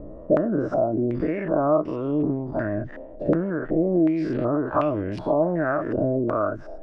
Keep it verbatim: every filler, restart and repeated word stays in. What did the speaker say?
Then um, they out a little plant. There are all these other colors falling out in the buds.